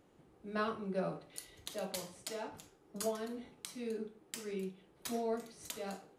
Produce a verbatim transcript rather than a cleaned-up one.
mountain goat. Double step, one, two, three, four, step,